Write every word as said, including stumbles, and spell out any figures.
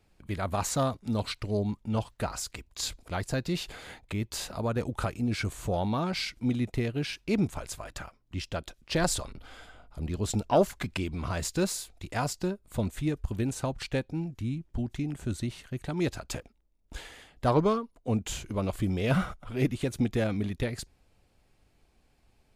weder Wasser noch Strom noch Gas gibt. Gleichzeitig geht aber der ukrainische Vormarsch militärisch ebenfalls weiter. Die Stadt Cherson haben die Russen aufgegeben, heißt es, die erste von vier Provinzhauptstädten, die Putin für sich reklamiert hatte. Darüber und über noch viel mehr rede ich jetzt mit der Militärexpertin